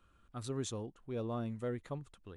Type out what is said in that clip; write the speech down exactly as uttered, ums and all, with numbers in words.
As a result, we are lying very comfortably.